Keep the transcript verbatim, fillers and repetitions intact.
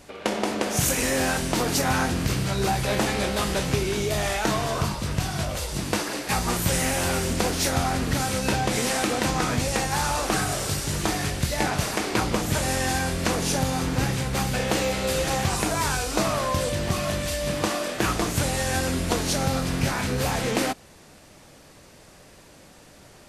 เสียงของฉันlike a hanging on the D L and my fan motion kinda like heaven or hell. Yeah, and my fan motion hanging on the D L. And my fan motion kinda like